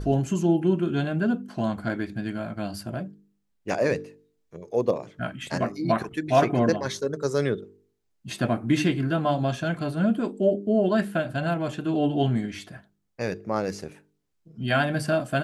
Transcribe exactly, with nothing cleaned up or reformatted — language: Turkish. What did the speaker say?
Formsuz olduğu dönemde de puan kaybetmedi Galatasaray. Ya evet. O da var. Ya işte yani bak, iyi bak, kötü bir şekilde orada. maçlarını kazanıyordu. İşte bak bir şekilde ma- maçlarını kazanıyordu. O, o olay Fe- Fenerbahçe'de ol- olmuyor işte. Evet maalesef. Yani mesela Fener